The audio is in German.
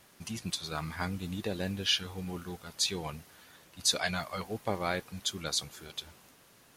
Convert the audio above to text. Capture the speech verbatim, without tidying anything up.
In diesem Zusammenhang die niederländische Homologation, die zu einer europaweiten Zulassung führte.